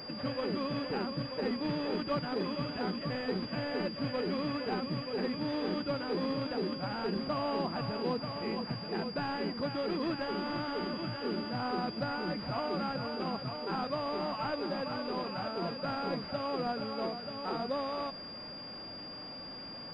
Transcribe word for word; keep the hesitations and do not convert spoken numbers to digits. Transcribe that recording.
لبیک و درودم لبیک سار الله ابا عبدالله لبیک سار الله ابا